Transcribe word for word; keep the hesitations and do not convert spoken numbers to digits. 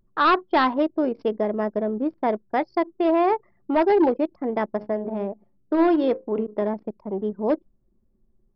आप चाहे तो इसे गर्मा गर्म भी सर्व कर सकते हैं, मगर मुझे ठंडा पसंद है, तो ये पूरी तरह से ठंडी हो